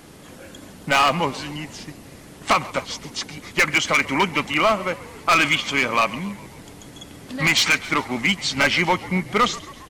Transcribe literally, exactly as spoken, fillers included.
Námořníci. Fantastický. Jak dostali tu loď do té lahve? Ale víš, co je hlavní? Ne. Myslet trochu víc na životní prostředí.